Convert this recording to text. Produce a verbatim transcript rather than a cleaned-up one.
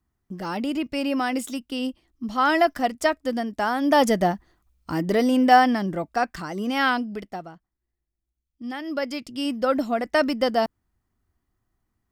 ಗಾಡಿ ರಿಪೇರಿ ಮಾಡಸ್ಲಿಕ್ಕಿ ಭಾಳ ಖರ್ಚಾಗ್ತದಂತ ಅಂದಾಜದ, ಅದ್ರಲಿಂದ ನನ್ ರೊಕ್ಕಾ ಖಾಲಿನೇ ಆಗ್ಬಿಡ್ತಾವ. ನನ್ ಬಜೆಟ್ಟಿಗಿ ದೊಡ್ಡ್ ಹೊಡತಾ ಬಿದ್ದದ.